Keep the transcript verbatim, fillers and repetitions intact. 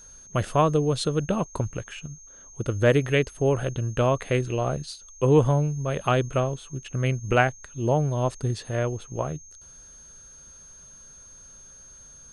My father was of a dark complexion, with a very great forehead and dark hazel eyes, o'erhung by eyebrows which remained black long after his hair was white.